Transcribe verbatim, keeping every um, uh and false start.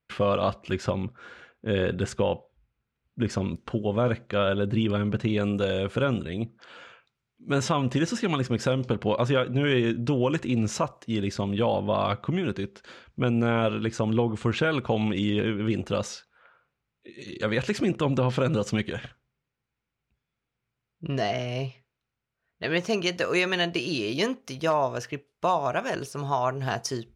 för att liksom eh, det ska liksom påverka eller driva en beteendeförändring. Men samtidigt så ser man liksom exempel på, alltså jag nu är jag dåligt insatt i liksom Java-communityt, men när liksom log four shell kom i vintras, jag vet liksom inte om det har förändrats så mycket. Nej. Nej, men jag tänker inte, och jag menar det är ju inte JavaScript bara väl som har den här typ,